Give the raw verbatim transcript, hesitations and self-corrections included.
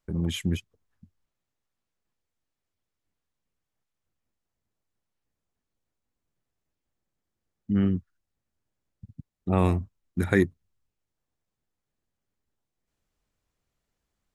مش مش مم. اه، دي حقيقة.